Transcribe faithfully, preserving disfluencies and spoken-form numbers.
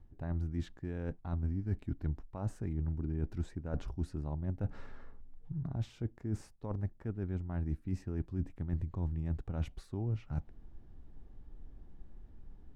Times diz que à medida que o tempo passa e o número de atrocidades russas aumenta, acha que se torna cada vez mais difícil e politicamente inconveniente para as pessoas